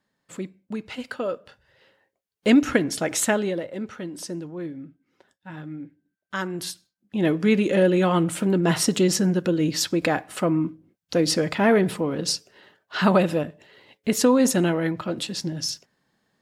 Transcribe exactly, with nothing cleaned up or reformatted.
If we, we pick up imprints, like cellular imprints in the womb, um, and, you know, really early on from the messages and the beliefs we get from those who are caring for us. However, it's always in our own consciousness.